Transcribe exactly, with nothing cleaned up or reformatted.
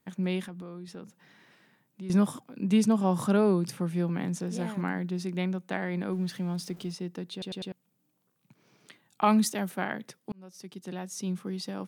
echt mega boos. Dat, die, is nog, die is nogal groot voor veel mensen, yeah. zeg maar. Dus ik denk dat daarin ook misschien wel een stukje zit dat je, je angst ervaart om dat stukje te laten zien voor jezelf.